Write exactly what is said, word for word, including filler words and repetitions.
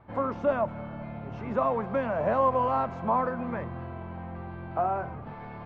for herself, and she's always been a hell of a lot smarter than me. Uh,